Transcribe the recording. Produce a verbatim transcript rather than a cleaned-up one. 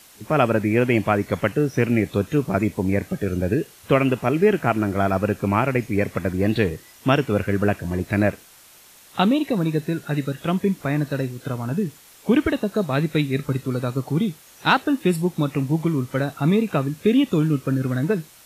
பால் அவரது இருதயம் பாதிக்கப்பட்டு சிறுநீர் தொற்று பாதிப்பும் ஏற்பட்டிருந்தது. தொடர்ந்து பல்வேறு காரணங்களால் அவருக்கு மாரடைப்பு ஏற்பட்டது என்று மருத்துவர்கள் விளக்கம் அளித்தனர். அமெரிக்க வணிகத்தில் அதிபர் டிரம்பின் பயண தடை உத்தரவானது குறிப்பிடத்தக்க பாதிப்பை ஏற்படுத்தியுள்ளதாக கூறி ஆப்பிள், பேஸ்புக் மற்றும் கூகுள் உட்பட அமெரிக்காவில் பெரிய தொழில்நுட்ப நிறுவனங்கள்